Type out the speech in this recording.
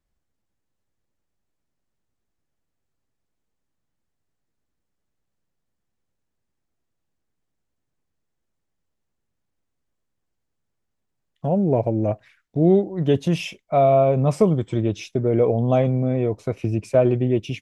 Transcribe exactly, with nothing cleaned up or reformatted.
Allah Allah. Bu geçiş e, nasıl bir tür geçişti? Böyle online mı yoksa fiziksel bir geçiş